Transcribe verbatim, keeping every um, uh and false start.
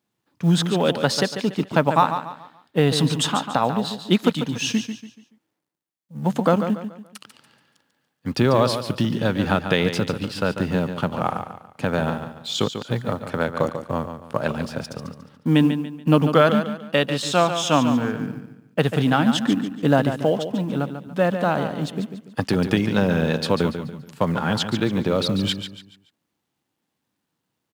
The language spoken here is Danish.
Du udskriver et receptpligtigt præparat, øh, som du tager dagligt, ikke fordi du er syg. Hvorfor gør du det? Jamen, det er jo også fordi, at vi har data, der viser, at det her præparat kan være sundt, ikke? Og kan være godt for, for aldringshastigheden. Men når du gør det, er det så som... Øh, er det for din egen skyld, eller er det forskning, eller hvad er det, der er i spil? Ja, det er jo en del af... Jeg tror, det er for min egen skyld, ikke? Men det er også en nys-